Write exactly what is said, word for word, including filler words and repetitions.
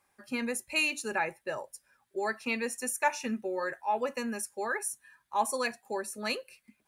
Canvas page that I've built, or Canvas discussion board, all within this course. I'll select course link,